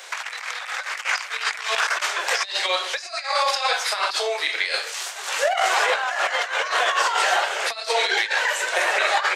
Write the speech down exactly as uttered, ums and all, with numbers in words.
Ist nicht gut. Wisst ihr, was ich auch oft habe? Phantom vibriert. Phantom vibriert.